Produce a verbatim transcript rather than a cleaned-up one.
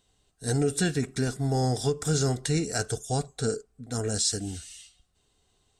Un autel est clairement représenté à droite dans la scène.